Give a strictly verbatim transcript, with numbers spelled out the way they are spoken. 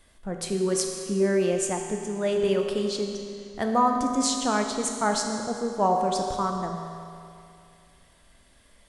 Partout was furious at the delay they occasioned and longed to discharge his arsenal of revolvers upon them.